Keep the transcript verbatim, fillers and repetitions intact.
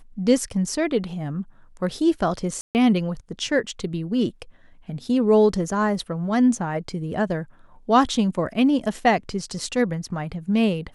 disconcerted him, for he felt his standing with the church to be weak, and he rolled his eyes from one side to the other, watching for any effect his disturbance might have made.